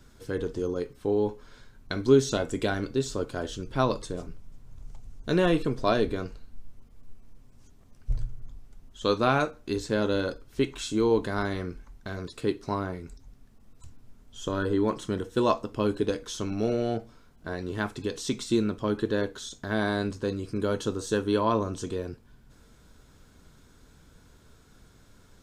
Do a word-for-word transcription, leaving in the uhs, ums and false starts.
defeated the Elite Four, and Blue saved the game at this location, Pallet Town. And now you can play again. So that is how to fix your game and keep playing. So he wants me to fill up the Pokédex some more, and you have to get sixty in the Pokédex, and then you can go to the Sevi Islands again.